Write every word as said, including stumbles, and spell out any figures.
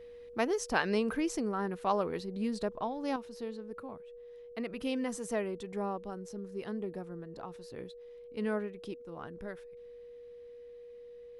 By this time, the increasing line of followers had used up all the officers of the court, and it became necessary to draw upon some of the under-government officers in order to keep the line perfect.